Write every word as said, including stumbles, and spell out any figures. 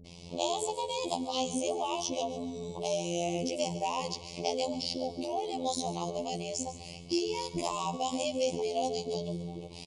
Nossa, Vanessa, mas eu acho que é um, é, de verdade, ela é um controle emocional da Vanessa que acaba reverberando em todo mundo.